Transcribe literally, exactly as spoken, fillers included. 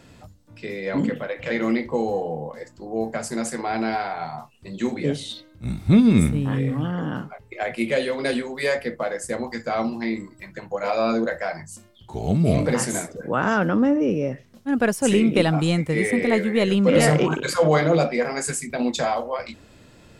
que aunque parezca irónico, estuvo casi una semana en lluvia. Uh-huh. Sí. Eh, aquí, aquí cayó una lluvia que parecíamos que estábamos en, en temporada de huracanes. ¿Cómo? Impresionante. Wow, no me digas. Bueno, pero eso sí, limpia el ambiente. Dicen que la lluvia limpia. Por eso, por eso, bueno, la tierra necesita mucha agua y